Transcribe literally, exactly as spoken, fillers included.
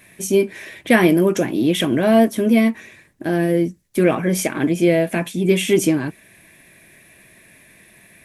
心，这样也能够转移，省着成天呃就老是想这些发脾气的事情啊。